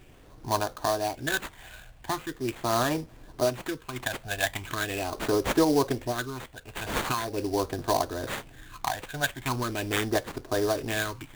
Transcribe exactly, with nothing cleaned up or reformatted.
Monarch card out. And that's perfectly fine, but I'm still playtesting the deck and trying it out. So it's still a work in progress, but it's a solid work in progress. Uh, it's pretty much become one of my main decks to play right now because